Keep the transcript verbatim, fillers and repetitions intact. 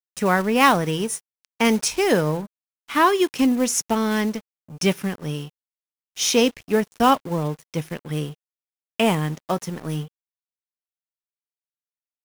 to our realities, and two, how you can respond differently, shape your thought world differently, and ultimately